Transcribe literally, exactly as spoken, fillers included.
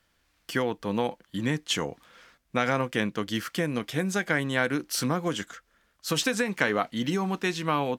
京都の伊根町、長野県と岐阜県の県境にある妻籠宿、そして前回は西表島を